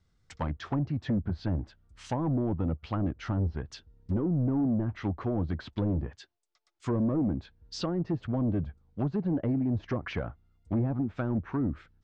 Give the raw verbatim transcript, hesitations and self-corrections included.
by twenty-two percent, far more than a planet transit. No known natural cause explained it. For a moment, scientists wondered, was it an alien structure? We haven't found proof,